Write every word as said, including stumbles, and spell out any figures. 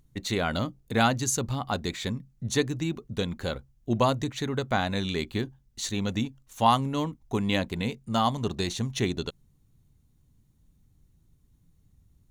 ാണ് രാജ്യസഭാ അധ്യക്ഷൻ ജഗദീപ് ധൻഖർ ഉപാധ്യക്ഷരുടെ പാനലിലേക്ക് ശ്രീമതി ഫാങ്നോൺ കൊന്യാക്കിനെ നാമനിർദ്ദേശം ചെയ്തത്.